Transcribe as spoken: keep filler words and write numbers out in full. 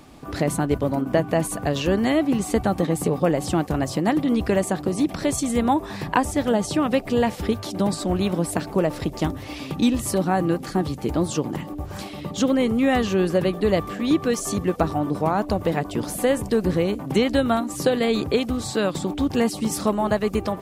Presse indépendante d'Atas à Genève, il s'est intéressé aux relations internationales de Nicolas Sarkozy, précisément à ses relations avec l'Afrique dans son livre Sarko l'Africain. Il sera notre invité dans ce journal. Journée nuageuse avec de la pluie possible par endroits, température seize degrés. Dès demain, soleil et douceur sur toute la Suisse romande avec des températures